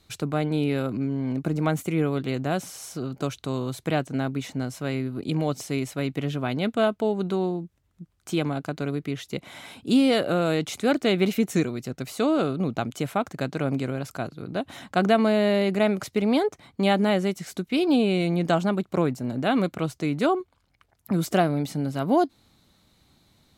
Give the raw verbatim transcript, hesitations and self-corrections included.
чтобы они продемонстрировали, да, то, что спрятано обычно, свои эмоции, свои переживания по поводу темы, о которой вы пишете. И э, четвертое — верифицировать это все, ну, там, те факты, которые вам герои рассказывают, да. Когда мы играем в эксперимент, ни одна из этих ступеней не должна быть пройдена, да. Мы просто идем и устраиваемся на завод,